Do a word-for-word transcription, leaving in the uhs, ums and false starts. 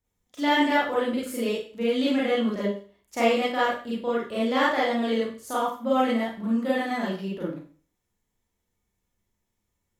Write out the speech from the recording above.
Atlanta ഒളിമ്പിക്സിലെ വെള്ളി medal മുതൽ ചൈനക്കാർ ഇപ്പോൾ എല്ലാ തലങ്ങളിലും സോഫ്റ്റ്ബോളിന് മുൻഗണന നൽകിയിട്ടുണ്ട്.